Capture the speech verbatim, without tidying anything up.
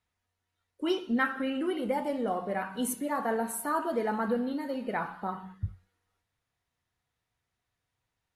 Qui nacque in lui l'idea dell'opera, ispirata alla statua della Madonnina del Grappa.